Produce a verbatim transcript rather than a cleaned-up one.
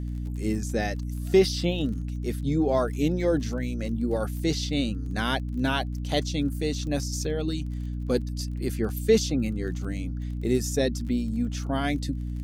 is that fishing, if you are in your dream and you are fishing, not not catching fish necessarily, but if you're fishing in your dream, it is said to be you trying to